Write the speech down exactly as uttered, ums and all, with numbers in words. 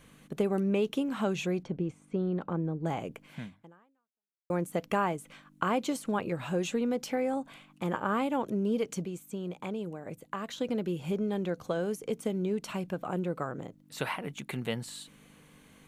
but they were making hosiery to be seen on the leg. Hmm. And I knocked on the door and said, guys, I just want your hosiery material, and I don't need it to be seen anywhere. It's actually going to be hidden under clothes. It's a new type of undergarment. So how did you convince